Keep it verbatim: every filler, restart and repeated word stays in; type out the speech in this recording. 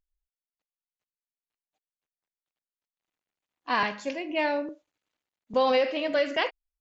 Ah, que legal. Bom, eu tenho dois gatinhos.